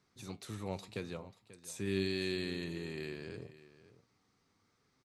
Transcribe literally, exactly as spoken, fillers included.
Ils ont toujours un truc à dire. C'est...